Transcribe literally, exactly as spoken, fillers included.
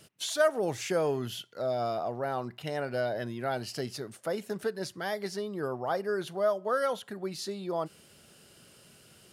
several shows uh, around Canada and the United States. Faith and Fitness Magazine, you're a writer as well. Where else could we see you on?